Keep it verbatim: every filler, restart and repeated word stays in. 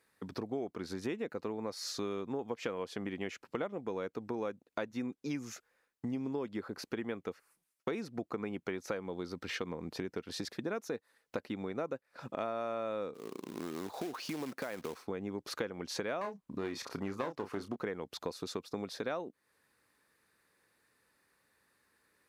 другого произведения, которое у нас, ну, вообще во всем мире не очень популярно было. Это был один из немногих экспериментов Фейсбука, ныне порицаемого и запрещенного на территории Российской Федерации, так ему и надо. Uh, Human Kind of. Они выпускали мультсериал. Да, если кто не знал, то Facebook реально выпускал свой собственный мультсериал.